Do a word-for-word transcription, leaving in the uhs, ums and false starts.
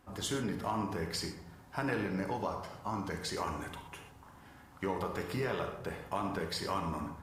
Annatte synnit anteeksi, hänelle ne ovat anteeksi annetut. Jolta te kiellätte anteeksi annon,